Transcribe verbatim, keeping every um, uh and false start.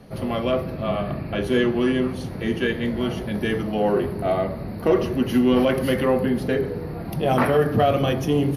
To my left, uh, Isaiah Williams, A J English, and David Laurie. Uh, Coach, would you uh, like to make an opening statement? Yeah, I'm very proud of my team.